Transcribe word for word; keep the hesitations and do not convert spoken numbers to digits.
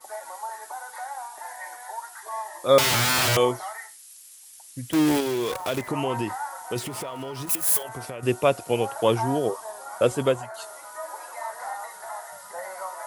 Euh, euh, plutôt euh, à les commander. Parce que faire manger, on peut faire des pâtes pendant trois jours. C'est assez basique.